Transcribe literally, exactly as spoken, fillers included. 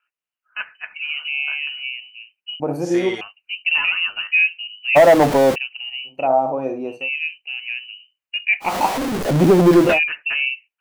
Por eso sí. Digo, ahora no puedo un trabajo de diez horas.